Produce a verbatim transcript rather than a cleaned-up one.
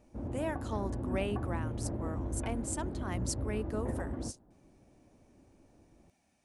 They are called gray ground squirrels and sometimes gray gophers.